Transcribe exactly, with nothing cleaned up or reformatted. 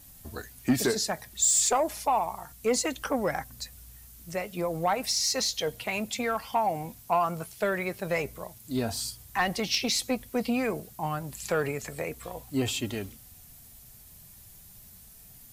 Right. He Just said, a second. So far, is it correct that your wife's sister came to your home on the thirtieth of April? Yes. And did she speak with you on thirtieth of April? Yes, she did.